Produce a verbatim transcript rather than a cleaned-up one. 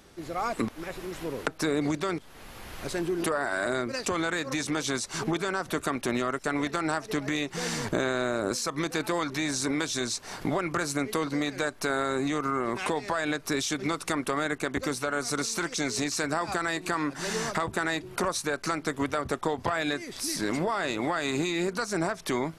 But we don't to uh, tolerate these measures. We don't have to come to New York, and we don't have to be uh, submitted to all these measures. One president told me that uh, your co-pilot should not come to America because there are restrictions. He said, how can I come, how can I cross the Atlantic without a co-pilot? Why? Why? He, he doesn't have to.